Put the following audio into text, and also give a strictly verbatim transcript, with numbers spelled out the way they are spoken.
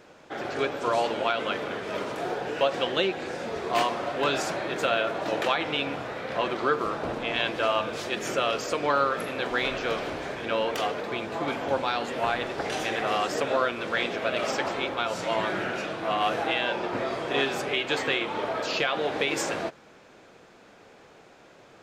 To it for all the wildlife and everything. But the lake um, was, it's a, a widening of the river, and um, it's uh, somewhere in the range of, you know, uh, between two and four miles wide, and uh, somewhere in the range of, I think, six to eight miles long. Uh, and it is a, just a shallow basin.